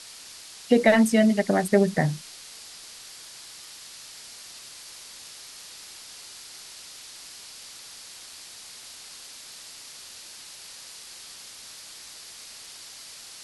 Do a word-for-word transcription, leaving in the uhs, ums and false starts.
¿Qué canción es la que más te gusta?